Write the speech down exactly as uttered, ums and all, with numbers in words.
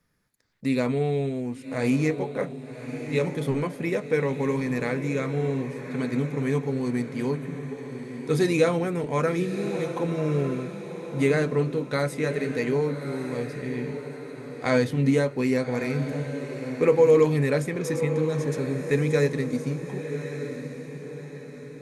Digamos, hay épocas, digamos que son más frías, pero por lo general, digamos, se mantiene un promedio como de veintiocho. Entonces, digamos, bueno, ahora mismo es como llega de pronto casi a treinta y ocho, a veces, a veces un día puede llegar a cuarenta, pero por lo general siempre se siente una sensación térmica de treinta y cinco.